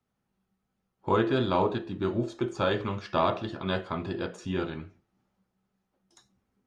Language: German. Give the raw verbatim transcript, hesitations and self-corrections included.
Heute lautet die Berufsbezeichnung staatlich anerkannte Erzieherin.